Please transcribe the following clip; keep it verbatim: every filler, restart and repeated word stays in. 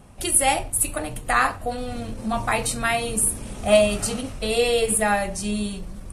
quiser se conectar com uma parte mais é, de limpeza, de